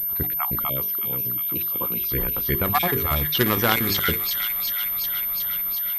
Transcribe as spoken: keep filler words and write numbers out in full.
Danke. Und ich freue mich sehr, dass ihr dabei seid. Schön, dass ihr eingeschaltet habt.